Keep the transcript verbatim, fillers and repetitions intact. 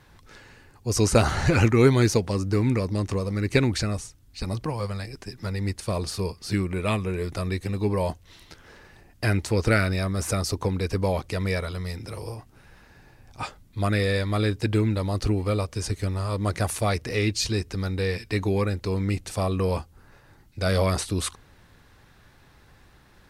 Och så sen, då är man ju så pass dum då att man tror att men det kan nog kännas, kännas bra över en längre tid. Men i mitt fall så, så gjorde det aldrig det, utan det kunde gå bra en, två träningar, men sen så kom det tillbaka mer eller mindre. Och, ja, man, är, man är lite dum där, man tror väl att det ska kunna, att man kan fight age lite, men det, det går inte. Och i mitt fall då, där jag har en stor sk-